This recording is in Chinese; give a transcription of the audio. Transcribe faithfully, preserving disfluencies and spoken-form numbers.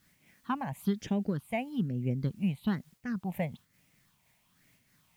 哈马斯超过三亿美元的预算，大部分